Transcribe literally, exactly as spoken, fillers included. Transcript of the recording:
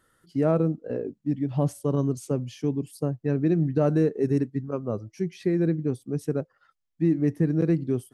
Ki yarın e, bir gün hastalanırsa bir şey olursa yani benim müdahale edebilmem lazım. Çünkü şeyleri biliyorsun. Mesela bir veterinere gidiyorsun.